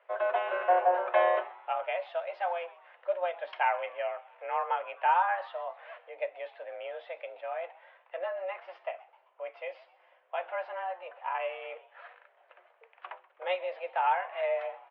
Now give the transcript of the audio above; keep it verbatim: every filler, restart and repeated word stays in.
Okay, so it's a way, good way to start with your normal guitar, so you get used to the music, enjoy it. And then the next step, which is what personally I did. I made this guitar uh,